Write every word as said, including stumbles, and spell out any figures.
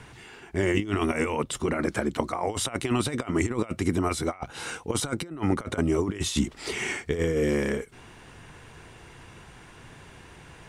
えー、いうのがよう作られたりとか、お酒の世界も広がってきてますが、お酒飲む方には嬉しい。えー